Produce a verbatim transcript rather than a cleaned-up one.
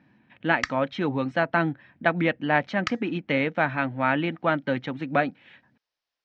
lại có chiều hướng gia tăng, đặc biệt là trang thiết bị y tế và hàng hóa liên quan tới chống dịch bệnh.